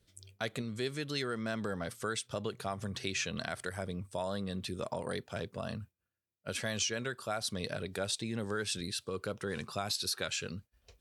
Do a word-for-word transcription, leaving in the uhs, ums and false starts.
I can vividly remember my first public confrontation after having fallen into the alt-right pipeline. A transgender classmate at Augusta University spoke up during a class discussion,